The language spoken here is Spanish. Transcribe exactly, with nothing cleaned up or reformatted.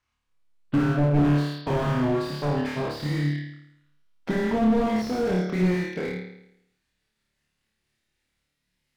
Tengo bolsa muy fácil. Tengo bolsa de pie.